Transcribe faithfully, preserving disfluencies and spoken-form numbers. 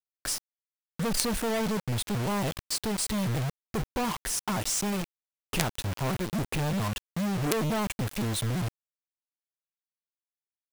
vociferated Mister Wyatt, still standing. The box, I say. Captain Hardy, you cannot, you will not refuse me.